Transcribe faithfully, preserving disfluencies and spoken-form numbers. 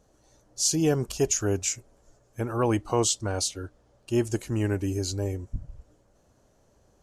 C. M. Kittredge, an early postmaster, gave the community his name.